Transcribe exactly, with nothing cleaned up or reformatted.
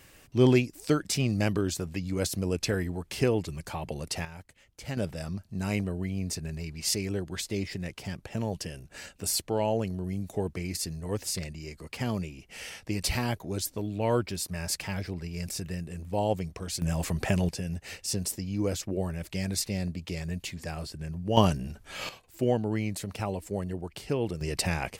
Lily, thirteen members of the U S military were killed in the Kabul attack. Ten of them, nine Marines and a Navy sailor, were stationed at Camp Pendleton, the sprawling Marine Corps base in North San Diego County. The attack was the largest mass casualty incident involving personnel from Pendleton since the U S war in Afghanistan began in two thousand one. Four Marines from California were killed in the attack.